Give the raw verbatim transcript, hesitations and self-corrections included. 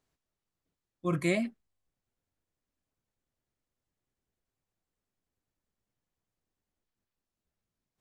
¿Por qué?